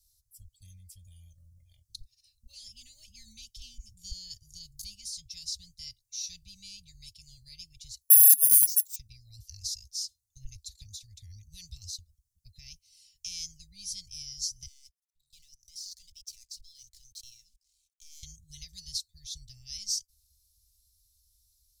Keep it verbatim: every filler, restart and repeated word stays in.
for planning for that or what have you? Well, you know what? You're making the the biggest adjustment that should be made, you're making already, which is all of your assets should be Roth assets when it comes to retirement, when possible, okay? And the reason is that, you know, this is going to be taxable income to you, and whenever this person dies,